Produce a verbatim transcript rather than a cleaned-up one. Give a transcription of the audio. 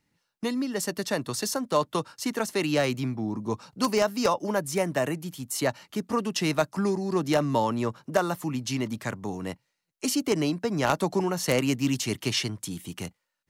Nel millesettecentosessantotto si trasferì a Edimburgo, dove avviò un'azienda redditizia che produceva cloruro di ammonio dalla fuliggine di carbone e si tenne impegnato con una serie di ricerche scientifiche.